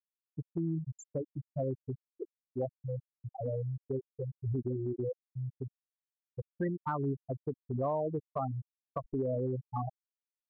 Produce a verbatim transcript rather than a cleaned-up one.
The team's stated characteristics reference Alain Wilson to his earlier acquaintance. The twin alleys had pictured all the triumphs of the area art